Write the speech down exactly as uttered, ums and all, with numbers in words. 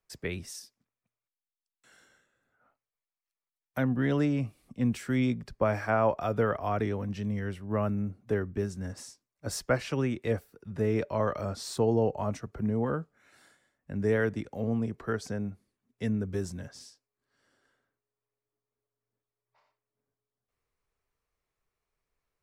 space. I'm really intrigued by how other audio engineers run their business, especially if they are a solo entrepreneur and they are the only person in the business.